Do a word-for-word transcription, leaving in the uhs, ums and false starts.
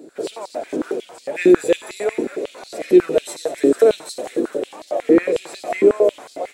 En ese sentido, tiene un accidente de tránsito. En ese sentido,